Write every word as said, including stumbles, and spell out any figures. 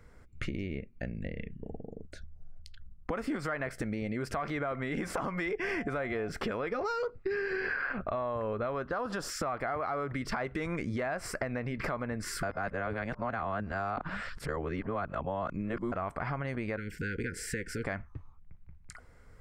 P enabled. What if he was right next to me and he was talking about me? He saw me. He's like, is killing allowed? Oh, that would that would just suck. I, I would be typing yes, and then he'd come in and sweat at it. I was going on. Uh, how many did we get off that? We got six. Okay.